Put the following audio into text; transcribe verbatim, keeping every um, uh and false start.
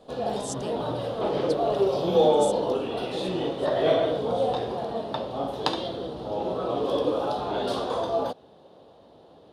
Nice day.